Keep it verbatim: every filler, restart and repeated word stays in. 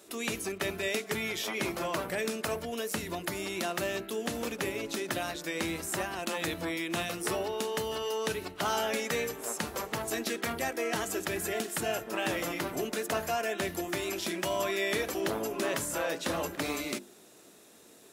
Tu îți întinde greșit-o, că într-o bună zi vom fi alături de cei dragi de seară până în zori. Haideți să începem chiar de astăzi veseli să trăim, umpleți paharele cu vin și-n voie bună să ciocnim.